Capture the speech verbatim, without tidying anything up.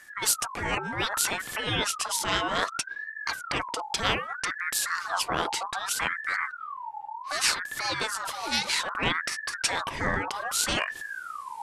Mister Brown went so far as to say that if Doctor Toad didn't see his way to do something, he should feel as if he should want to take hold himself.